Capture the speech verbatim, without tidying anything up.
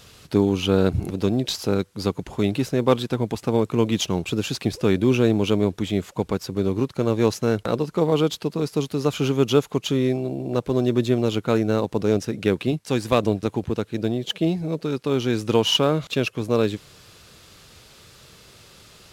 tytułu, że w doniczce zakop choinki jest najbardziej taką postawą ekologiczną. Przede wszystkim stoi dłużej, możemy ją później wkopać sobie do ogródka na wiosnę. A dodatkowa rzecz to, to jest to, że to jest zawsze żywe drzewko, czyli na pewno nie będziemy narzekali na opadające igiełki. Coś z wadą zakupu takiej doniczki, no to to, że jest droższa, ciężko znaleźć